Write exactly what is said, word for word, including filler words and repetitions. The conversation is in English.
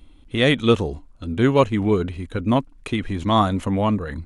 He ate little, and do what he would, he could not keep his mind from wandering.